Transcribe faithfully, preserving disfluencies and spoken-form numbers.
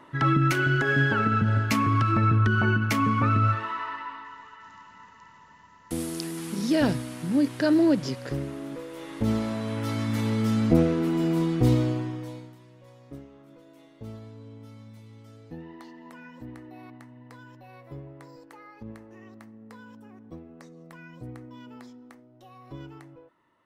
Я, мой комодик.